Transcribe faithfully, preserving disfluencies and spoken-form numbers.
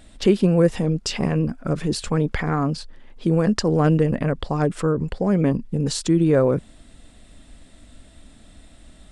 Taking with him ten of his twenty pounds, he went to London and applied for employment in the studio of